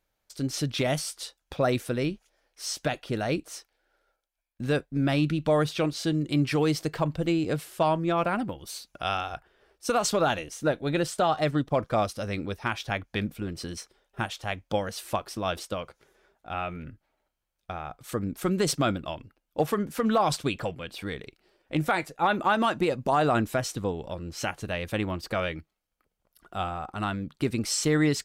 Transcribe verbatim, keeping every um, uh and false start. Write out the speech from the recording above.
and suggest playfully, speculate that maybe Boris Johnson enjoys the company of farmyard animals. Uh, so that's what that is. Look, we're going to start every podcast, I think, with hashtag Bimfluencers, hashtag Boris fucks livestock, um, uh, from from this moment on, or from from last week onwards, really. In fact, I'm I might be at Byline Festival on Saturday if anyone's going, uh, and I'm giving serious